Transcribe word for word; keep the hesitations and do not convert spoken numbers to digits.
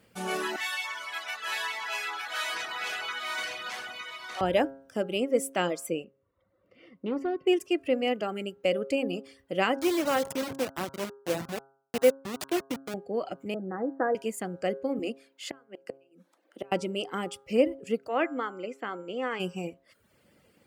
और अब खबरें विस्तार से। न्यू साउथ वेल्स के प्रीमियर डोमिनिक पेरोटे ने राज्य निवासियों से आग्रह किया है कि वे भाजपा सीटों को अपने नए साल के संकल्पों में शामिल करें। राज्य में आज फिर रिकॉर्ड मामले सामने आए हैं।